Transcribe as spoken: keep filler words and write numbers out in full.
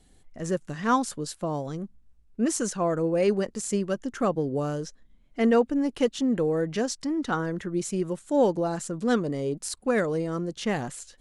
As if the house was falling, Missus Hardaway went to see what the trouble was, and opened the kitchen door just in time to receive a full glass of lemonade squarely on the chest.